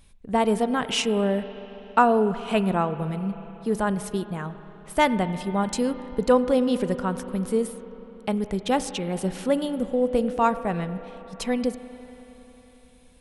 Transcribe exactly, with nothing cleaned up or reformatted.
That is, I'm not sure. Oh, hang it all, woman. He was on his feet now. Send them if you want to, but don't blame me for the consequences. And with a gesture, as if flinging the whole thing far from him, he turned his